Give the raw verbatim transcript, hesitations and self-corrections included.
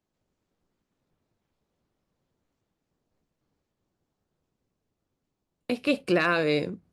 Es que es clave.